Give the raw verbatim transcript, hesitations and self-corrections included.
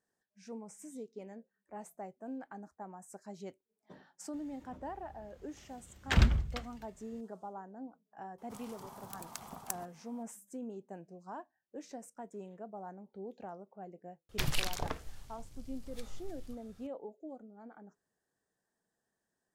жұмыссыз екенін растайтын анықтамасы қажет. Сонымен қатар үш жасқа толғанға дейінгі баланың тәрбиелеп отырған жұмыс істемейтін тұлға үш жасқа дейінгі баланың туу туралы куәлігі керек болады. Ал студенттер үшін өтінімге оқу орнынан анықтама